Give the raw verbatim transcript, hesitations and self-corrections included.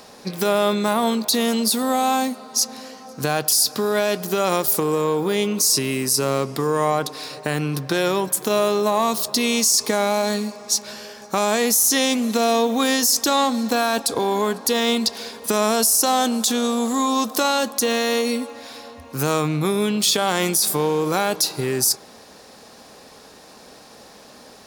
The mountains rise that spread the flowing seas abroad and built the lofty skies. I sing the wisdom that ordained the sun to rule the day. The moon shines full at his